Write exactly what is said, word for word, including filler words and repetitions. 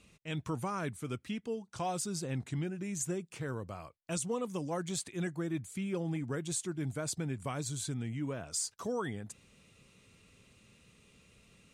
and provide for the people, causes, and communities they care about. As one of the largest integrated fee-only registered investment advisors in the U S, Corient